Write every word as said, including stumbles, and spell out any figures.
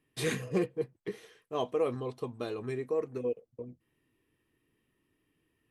No, però è molto bello. Mi ricordo